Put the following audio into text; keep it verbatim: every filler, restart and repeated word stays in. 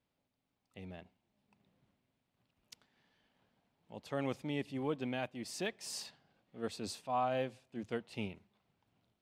Amen. Well, turn with me, if you would, to Matthew six, verses five through thirteen.